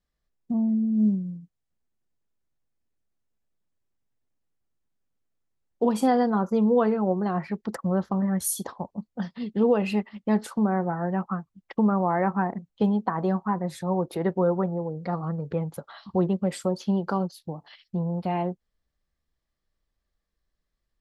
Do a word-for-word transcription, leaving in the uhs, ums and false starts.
嗯，我现在在脑子里默认我们俩是不同的方向系统。如果是要出门玩儿的话，出门玩儿的话，给你打电话的时候，我绝对不会问你我应该往哪边走，我一定会说，请你告诉我你应该